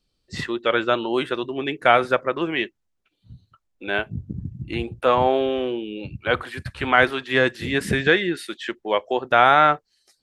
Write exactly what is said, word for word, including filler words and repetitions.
oito horas da noite, tá todo mundo em casa já para dormir, né? Então, eu acredito que mais o dia a dia seja isso, tipo, acordar,